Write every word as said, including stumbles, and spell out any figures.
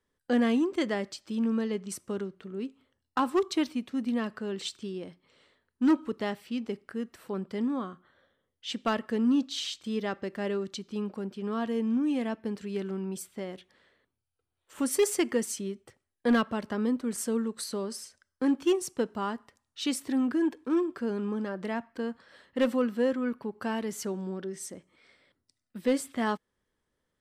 Înainte de a citi numele dispărutului, a avut certitudinea că îl știe. Nu putea fi decât Fontenoy și parcă nici știrea pe care o citi în continuare nu era pentru el un mister. Fusese găsit în apartamentul său luxos, întins pe pat și strângând încă în mâna dreaptă revolverul cu care se omorâse. Vestea